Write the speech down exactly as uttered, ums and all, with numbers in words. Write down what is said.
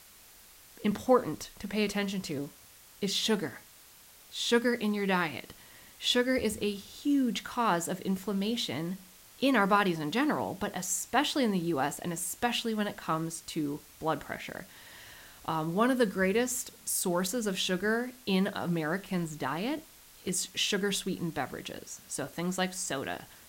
important to pay attention to is sugar. Sugar in your diet. Sugar is a huge cause of inflammation in our bodies in general, but especially in the U S and especially when it comes to blood pressure. Um, one of the greatest sources of sugar in Americans' diet is sugar-sweetened beverages. So things like soda,